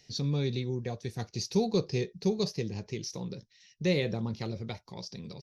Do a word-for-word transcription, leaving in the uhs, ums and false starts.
som möjliggjorde att vi faktiskt tog oss till, tog oss till det här tillståndet. Det är det man kallar för backcasting då.